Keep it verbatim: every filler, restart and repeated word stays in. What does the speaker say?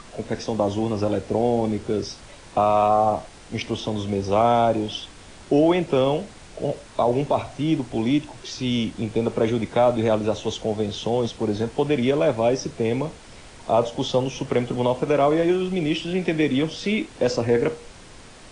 confecção das urnas eletrônicas, a instrução dos mesários, ou então algum partido político que se entenda prejudicado em realizar suas convenções, por exemplo, poderia levar esse tema à discussão no Supremo Tribunal Federal, e aí os ministros entenderiam se essa regra